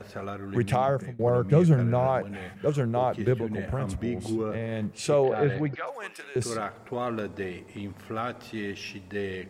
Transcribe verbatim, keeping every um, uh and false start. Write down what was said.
retire from work. Those are not those are not biblical principles. And so as we go into this